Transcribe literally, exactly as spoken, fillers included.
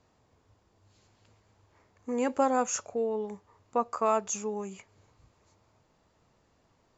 мне пора в школу пока джой